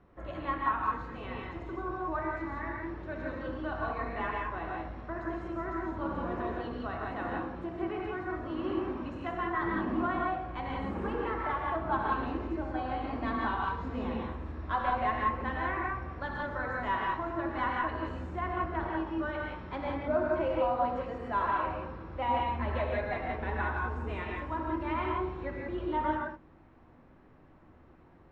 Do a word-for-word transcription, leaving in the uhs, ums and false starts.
Get in that boxer stance. Just a little quarter turn towards your lead foot or your back foot. First things first, we'll go towards our lead foot. So to pivot towards the lead, you step on that lead foot and then swing that back foot behind you to land in that boxer stance. I'll get back to center. Let's reverse that. Towards our back foot, you step with that lead foot and then rotate all the way to the side. Then I get right back in my boxer stance. So once again, your feet never